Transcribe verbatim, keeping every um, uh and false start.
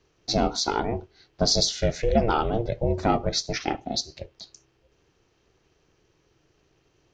Ich muss auch sagen, dass es für viele Namen die unglaublichsten Schreibweisen gibt.